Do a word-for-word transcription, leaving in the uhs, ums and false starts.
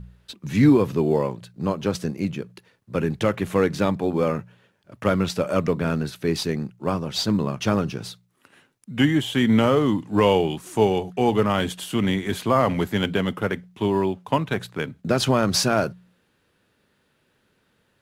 view of the world, not just in Egypt, but in Turkey, for example, where Prime Minister Erdogan is facing rather similar challenges. Do you see no role for organized Sunni Islam within a democratic plural context then? That's why I'm sad.